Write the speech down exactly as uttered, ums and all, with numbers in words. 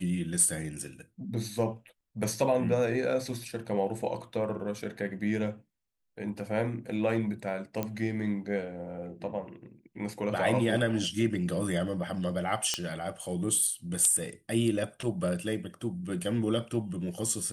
الجديد اللي لسه هينزل ده. بالظبط. بس طبعا مم. بقى ايه، اسوس شركة معروفة اكتر، شركة كبيرة. انت فاهم اللاين بتاع التاف جيمنج، آه، طبعا الناس كلها مع اني انا تعرفه. مش جيمنج قوي يعني، ما بحب ما بلعبش العاب خالص، بس اي لابتوب هتلاقي مكتوب جنبه لابتوب مخصص